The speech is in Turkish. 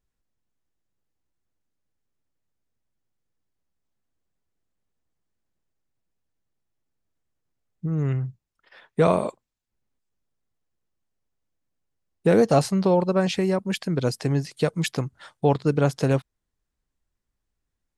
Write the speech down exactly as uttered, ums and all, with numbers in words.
Hmm. Ya, ya evet, aslında orada ben şey yapmıştım, biraz temizlik yapmıştım. Orada da biraz telefon